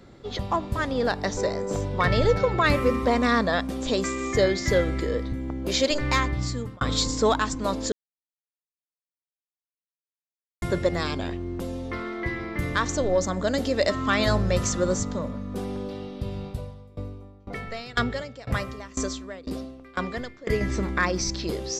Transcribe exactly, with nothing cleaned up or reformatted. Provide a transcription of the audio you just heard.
of vanilla essence. Vanilla combined with banana tastes so so good. You shouldn't add too much so as not to the banana. Afterwards, I'm gonna give it a final mix with a spoon. Then I'm gonna get my glasses ready. I'm gonna put in some ice cubes.